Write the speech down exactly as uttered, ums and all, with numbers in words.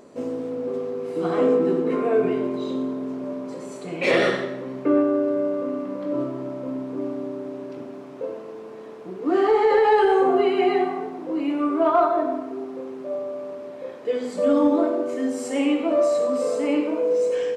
Find the courage to stay. Where will we run? There's no one to save us, who'll save us.